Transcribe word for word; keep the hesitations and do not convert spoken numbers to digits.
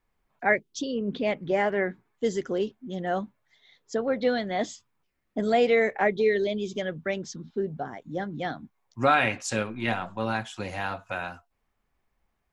our team can't gather physically, you know, so we're doing this. And later, our dear Lindy's going to bring some food by. Yum, yum. Right. So, yeah, we'll actually have uh,